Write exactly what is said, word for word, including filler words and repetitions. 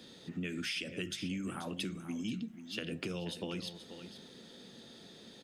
No shepherds knew how to read, said a girl's voice.